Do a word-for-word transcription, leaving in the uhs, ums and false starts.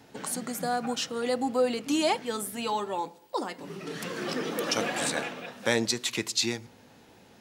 Kızı güzel, bu şöyle, bu böyle diye yazıyorum. Olay bu. Çok güzel. Bence tüketiciye